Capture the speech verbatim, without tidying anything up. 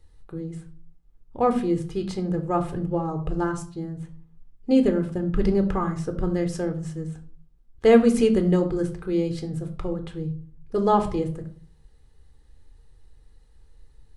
Greece. Orpheus teaching the rough and wild Pelasgians, neither of them putting a price upon their services. There we see the noblest creations of poetry, the loftiest